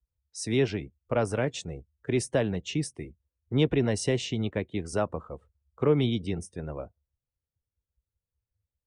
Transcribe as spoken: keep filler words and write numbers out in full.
Свежий, прозрачный, кристально чистый, не приносящий никаких запахов, кроме единственного.